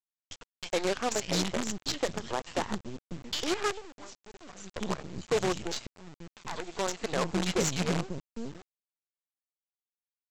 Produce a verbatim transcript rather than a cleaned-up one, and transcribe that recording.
and your conversation shouldn't reflect that. You have how are you going to know who tricked you?